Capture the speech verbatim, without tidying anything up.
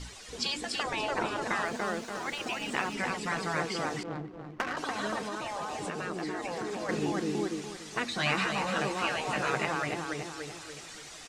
Jesus remained on earth forty days after his resurrection. I have a lot of feelings about turning forty. Actually, I have a lot of feelings about everything.